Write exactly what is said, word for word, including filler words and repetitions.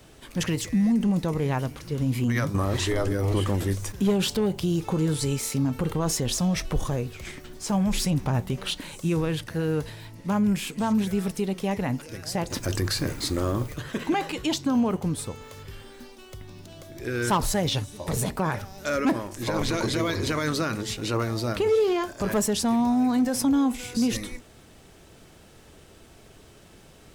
Meus queridos, muito, muito obrigada por terem vindo. Obrigado nós, obrigado, obrigado pelo convite. E eu estou aqui curiosíssima, porque vocês são os porreiros, são uns simpáticos, e eu acho que vamos, vamos nos divertir aqui à grande, certo? Ah, tem que ser, senão... Como é que este namoro começou? Uh, Salseja, pois é claro. Uh, bom, já, já, já, vai, já vai uns anos, já vai uns anos. Que diria, porque vocês são, ainda são novos nisto. Sim.